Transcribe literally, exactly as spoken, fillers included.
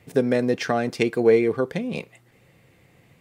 the men that try and take away her pain.